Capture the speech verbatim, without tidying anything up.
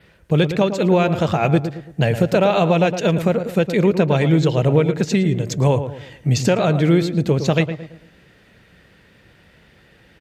ፖለቲካዊ ጽልዋ ንኸዓብት ናይ ፈጠራ ኣባላት ጨንፈር ፈጢሩ ተባሂሉ ዝቐረበሉ ክሲ ይነጽጎ ሚስተር አንድሪውስ ብተወሳኺ